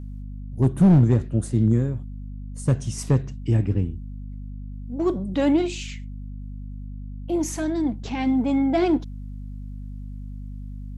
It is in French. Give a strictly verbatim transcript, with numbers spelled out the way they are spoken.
Retourne vers ton Seigneur, satisfaite et agréée. Bu dönüş insanın kendinden